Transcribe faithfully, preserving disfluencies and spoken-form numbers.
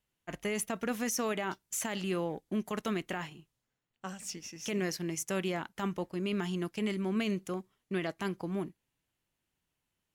parte de esta profesora salió un cortometraje. Ah, sí, sí, sí. Que no es una historia tampoco, y me imagino que en el momento no era tan común.